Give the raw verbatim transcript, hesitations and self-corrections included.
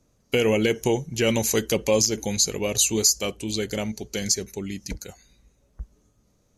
Pero Alepo ya no fue capaz de conservar su estatus de gran potencia política.